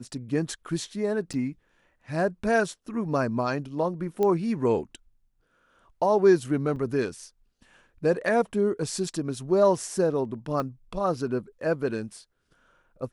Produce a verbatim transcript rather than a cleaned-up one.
against Christianity had passed through my mind long before he wrote. Always remember this, that after a system is well settled upon positive evidence, a